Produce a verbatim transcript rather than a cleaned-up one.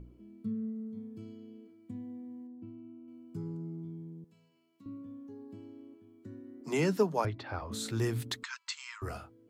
Near the White House lived Katira,